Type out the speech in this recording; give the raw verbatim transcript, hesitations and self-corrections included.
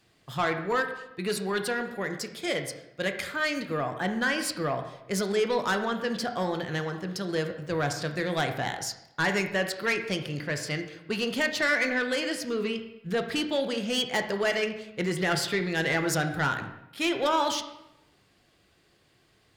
hard work, because words are important to kids. But a kind girl, a nice girl, is a label I want them to own and I want them to live the rest of their life as. I think that's great thinking, Kristen. We can catch her in her latest movie, The People We Hate at the Wedding. It is now streaming on Amazon Prime. Kate Walsh.